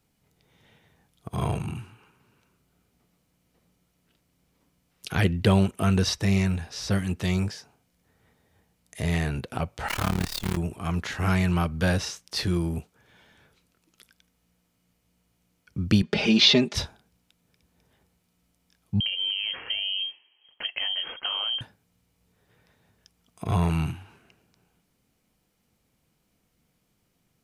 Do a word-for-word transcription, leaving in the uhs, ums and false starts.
Um, I don't understand certain things, and I promise you, I'm trying my best to be patient. Um,